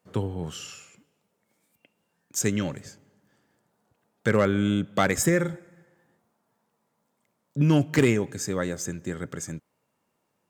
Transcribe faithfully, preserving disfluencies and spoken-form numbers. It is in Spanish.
estos señores. Pero al parecer no creo que se vaya a sentir representado.